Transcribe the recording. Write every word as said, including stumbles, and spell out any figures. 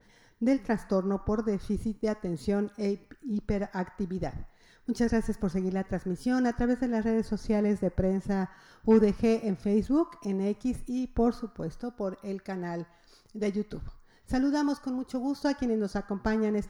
del trastorno por déficit de atención e hiperactividad. Muchas gracias por seguir la transmisión a través de las redes sociales de Prensa U D G en Facebook, en X y por supuesto por el canal de YouTube. Saludamos con mucho gusto a quienes nos acompañan esta